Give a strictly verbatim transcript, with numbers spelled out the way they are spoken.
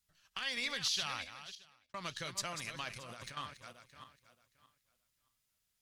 I ain't even shy. From a Cotoni at my pillow dot com.